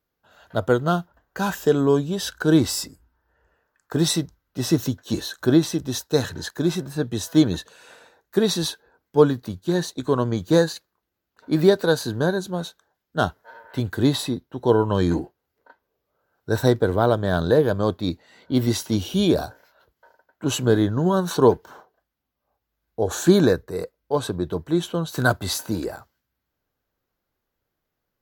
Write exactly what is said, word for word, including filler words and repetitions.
να περνά κάθε λογής κρίση. Κρίση της ηθικής, κρίση της τέχνης, κρίση της επιστήμης, κρίσεις πολιτικές, οικονομικές, ιδιαίτερα στις μέρες μας, να, την κρίση του κορονοϊού. Δεν θα υπερβάλαμε αν λέγαμε ότι η δυστυχία του σημερινού ανθρώπου οφείλεται ως επιτοπλίστων στην απιστία.